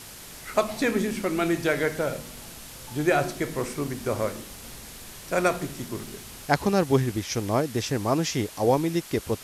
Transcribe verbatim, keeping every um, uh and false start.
সবচেয়ে বেশি সম্মানের জায়গাটা যদি আজকে প্রশ্নবিদ্ধ হয় তাহলে আপনি কি করবেন? এখন আর বহির্বিশ্ব নয়, দেশের মানুষই আওয়ামী লীগকে